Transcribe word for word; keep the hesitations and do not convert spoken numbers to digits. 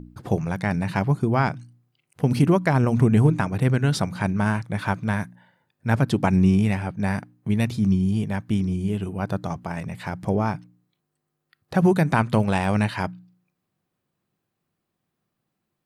ผมละกันนะครับก็คือว่าผมคิดว่าการลงทุนในหุ้นต่างประเทศเป็นเรื่องสำคัญมากนะครับณณปัจจุบันนี้นะครับณวินาทีนี้ณปีนี้หรือว่าต่อๆไปนะครับเพราะว่าถ้าพูดกันตามตรงแล้วนะครับ